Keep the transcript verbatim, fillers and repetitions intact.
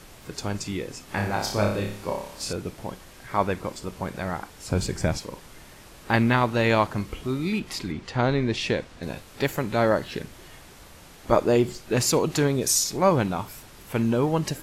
for twenty years, and that's where they've got to the point, how they've got to the point they're at, so successful. And now they are completely turning the ship in a different direction, but they've they're sort of doing it slow enough for no one to